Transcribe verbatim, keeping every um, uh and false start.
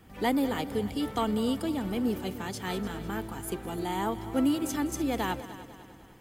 และในหลายพื้นที่ตอนนี้ก็ยังไม่มีไฟฟ้าใช้มามากกว่าสิบวันแล้ววันนี้ดิฉันชยดา